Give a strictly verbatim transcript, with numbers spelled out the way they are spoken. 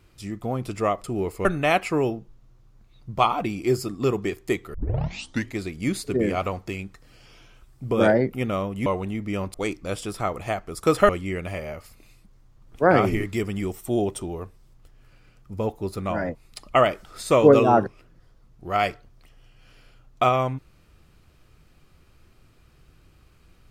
you're going to drop to her. For her natural body is a little bit thicker, thick as it used to be, yeah. I don't think. But, right. you know, you when you be on weight, that's just how it happens. Because her a year and a half. Right. Out here giving you a full tour. Vocals and all. Right. All right. So, the, right. Um,